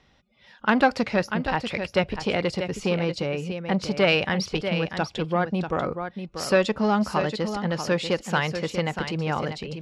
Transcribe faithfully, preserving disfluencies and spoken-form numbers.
I'm Doctor Kirsten I'm Patrick, Kirsten Deputy Patrick, Editor Deputy for C M A J, C M A J, and today I'm and speaking today with Doctor Rodney Bro, surgical oncologist and Associate Scientist in Epidemiology.